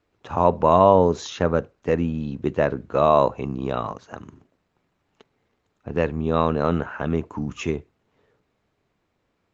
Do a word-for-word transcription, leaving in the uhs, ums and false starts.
تا باز شود دری به درگاه نیازم. و در میان آن همه کوچه